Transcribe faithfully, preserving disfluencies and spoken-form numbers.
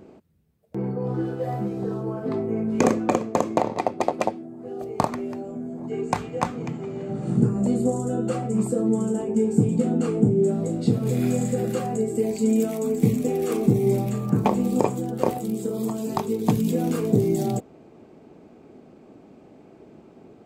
Someone like Dixie D'Amelio. Shorty is the baddest and she always in the video. I just wanna baddie, someone like Dixie D'Amelio.